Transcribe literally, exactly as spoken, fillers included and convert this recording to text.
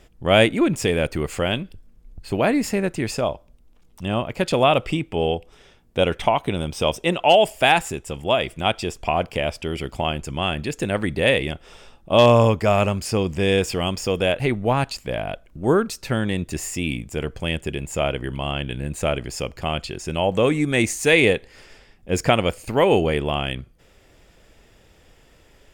right? You wouldn't say that to a friend. So why do you say that to yourself? You know, I catch a lot of people that are talking to themselves in all facets of life, not just podcasters or clients of mine, just in every day. You know, oh, God, I'm so this or I'm so that. Hey, watch that. Words turn into seeds that are planted inside of your mind and inside of your subconscious. And although you may say it as kind of a throwaway line,